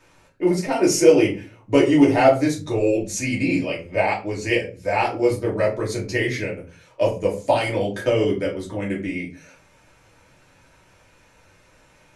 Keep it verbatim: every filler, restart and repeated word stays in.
It was kind of silly, but you would have this gold C D, like that was it. That was the representation of the final code that was going to be